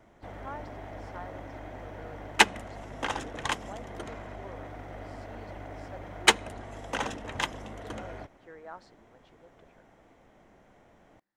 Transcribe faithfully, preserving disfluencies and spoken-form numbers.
Surprised at the silence and immobility of the person, white with horror, seized with a sudden weakness, as well as curiosity when she looked at her.